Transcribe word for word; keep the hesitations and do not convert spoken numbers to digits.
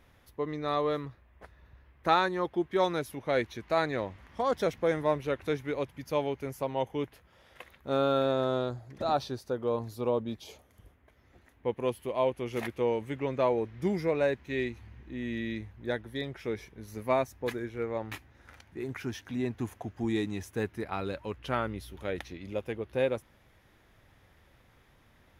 wspominałem, tanio kupione, słuchajcie, tanio. Chociaż powiem wam, że jak ktoś by odpicował ten samochód, ee, da się z tego zrobić po prostu auto, żeby to wyglądało dużo lepiej i jak większość z was, podejrzewam, większość klientów kupuje niestety, ale oczami, słuchajcie, i dlatego teraz